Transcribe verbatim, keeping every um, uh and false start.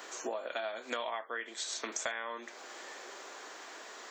What, uh, no operating system found?